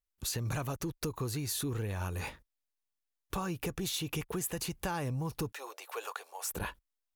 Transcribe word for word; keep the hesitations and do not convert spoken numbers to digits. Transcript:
Sembrava tutto così surreale. Poi capisci che questa città è molto più di quello che mostra.